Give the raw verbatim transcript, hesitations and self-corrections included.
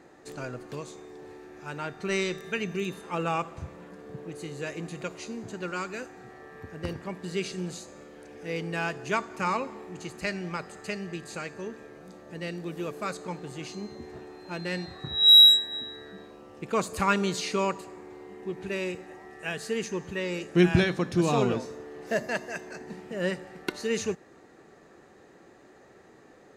style, of course. And I'll play a very brief alap, which is uh, introduction to the raga, and then compositions in uh, jap tal, which is ten, mat, ten beat cycle, and then we'll do a fast composition, and then because time is short, we'll play. Uh, Sirish will play. We'll uh, play for two hours. uh, Sirish will.